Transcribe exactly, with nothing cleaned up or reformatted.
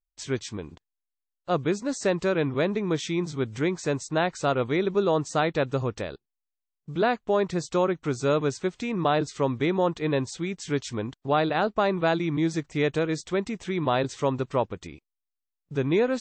Richmond. A business center and vending machines with drinks and snacks are available on site at the hotel. Black Point Historic Preserve is fifteen miles from Baymont Inn and Suites Richmond, while Alpine Valley Music Theatre is twenty-three miles from the property. The nearest